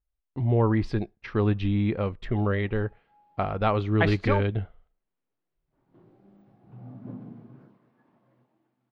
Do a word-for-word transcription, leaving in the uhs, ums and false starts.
more recent trilogy of Tomb Raider. Uh, that was really still... good.